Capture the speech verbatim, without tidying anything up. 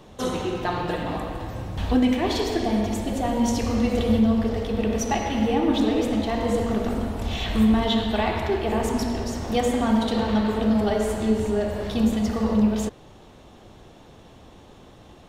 Які там отримала. У найкращих студентів спеціальності комп'ютерні науки та кібербезпеки є можливість навчатися за кордоном в межах проєкту Erasmus плюс. Я сама нещодавно повернулася із Кінстонського університету.